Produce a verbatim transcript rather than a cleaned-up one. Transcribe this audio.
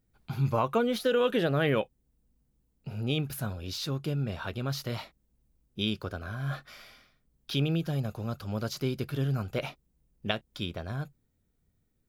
バカにしてるわけじゃないよ。妊婦さんを一生懸命励まして、いい子だな。君みたいな子が友達でいてくれるなんてラッキーだな。